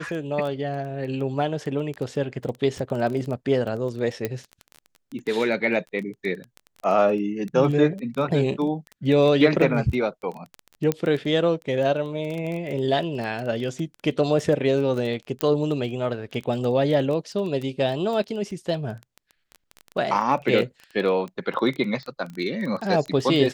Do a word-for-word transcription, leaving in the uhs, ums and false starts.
Entonces, no, ya el humano es el único ser que tropieza con la misma piedra dos veces. Y se vuelve acá la tercera. Ay, entonces, entonces tú, yo, ¿qué yo alternativa pref- tomas? Yo prefiero quedarme en la nada. Yo sí que tomo ese riesgo de que todo el mundo me ignore, de que cuando vaya al Oxxo me diga, no, aquí no hay sistema. Bueno, Ah, pero, que... pero te perjudiquen eso también. O sea, Ah, si pues sí, ponte, es